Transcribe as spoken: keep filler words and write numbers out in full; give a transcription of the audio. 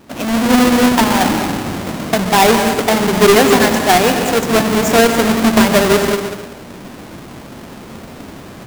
uh, advice and videos on our site, so it's one resource and you can find other resources.